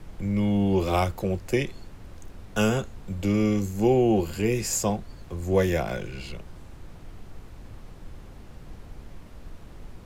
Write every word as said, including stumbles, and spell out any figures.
nous raconter un de vos récents voyages.